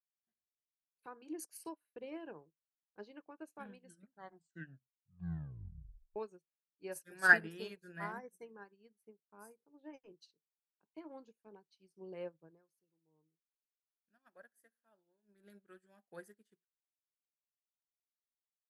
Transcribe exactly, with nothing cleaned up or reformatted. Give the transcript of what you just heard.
Famílias que sofreram. Imagina quantas famílias Uhum. ficaram sem esposas e as Sem o os filhos sem marido, né. pai, sem marido, sem pai. Então, gente, até onde o fanatismo leva, né, o ser humano. Não, agora que você falou, me lembrou de uma coisa que tipo